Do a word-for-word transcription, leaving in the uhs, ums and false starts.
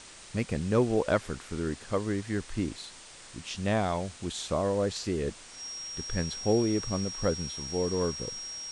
Make a noble effort for the recovery of your peace, which now, with sorrow I see it, depends wholly upon the presence of Lord Orville.